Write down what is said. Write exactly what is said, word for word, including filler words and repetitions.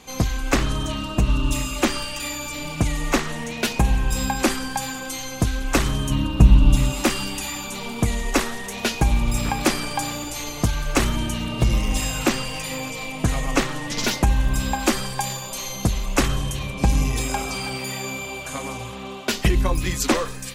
These words,